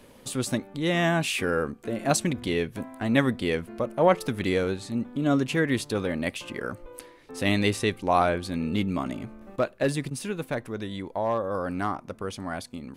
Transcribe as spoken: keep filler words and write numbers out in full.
I was thinking, yeah, sure. They asked me to give. I never give, but I watch the videos, and you know, the charity is still there next year, saying they saved lives and need money. But as you consider the fact whether you are or are not the person we're asking